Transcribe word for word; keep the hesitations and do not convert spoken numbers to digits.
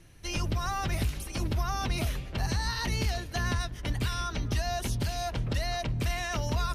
Do you want me? Do you want me?